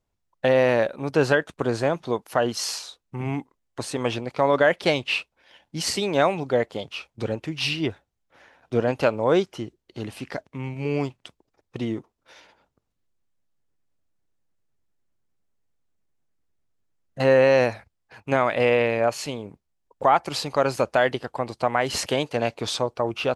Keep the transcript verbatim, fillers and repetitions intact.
É, no deserto, por exemplo, faz. hum, Você imagina que é um lugar quente. E sim, é um lugar quente durante o dia. Durante a noite, ele fica muito frio. É. Não, é assim, quatro, cinco horas da tarde, que é quando tá mais quente, né? Que o sol tá o dia